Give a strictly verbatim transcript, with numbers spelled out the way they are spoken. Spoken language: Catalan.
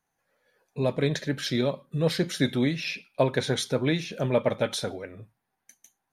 La preinscripció no substituïx el que s'establix amb l'apartat següent.